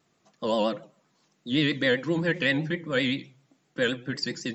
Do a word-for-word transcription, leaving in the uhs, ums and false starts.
और ये बेडरूम है ten feet by twelve feet six inch